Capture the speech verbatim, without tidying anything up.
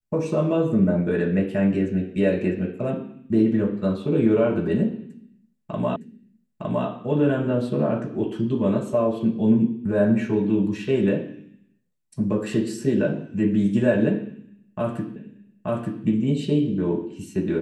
Hoşlanmazdım ben böyle mekan gezmek, bir yer gezmek falan. Belli bir noktadan sonra yorardı beni. Ama ama o dönemden sonra artık oturdu bana. Sağ olsun onun vermiş olduğu bu şeyle, bakış açısıyla ve bilgilerle artık artık bildiğin şey gibi o hissediyorum.